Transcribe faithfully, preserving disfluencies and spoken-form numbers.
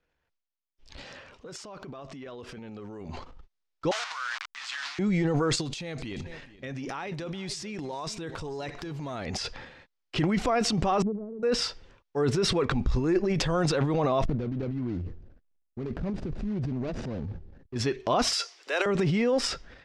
Let's talk about the elephant in the room. Goldberg is your new Universal Champion, and the I W C lost their collective minds. Can we find some positive out of this? Or is this what completely turns everyone off of W W E? When it comes to feuds in wrestling, is it us that are the heels?